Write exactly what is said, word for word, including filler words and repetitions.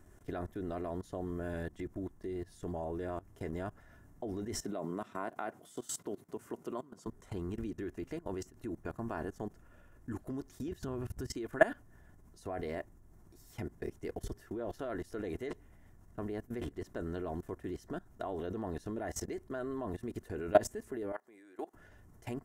ikke langt unna land som Djibouti, Somalia, Kenya. Alle disse landene her er også stolte og flotte land, men som trenger videre utvikling. Og hvis Etiopia kan være et sånt lokomotiv, som vi ofte sier for det, så er det kjempeviktig. Og så tror jeg også, jeg har lyst til å legge til, det kan bli et veldig spennende land for turisme. Det er allerede mange som reiser dit, men mange som ikke tør å reise dit, fordi det har vært mye uro. Tenk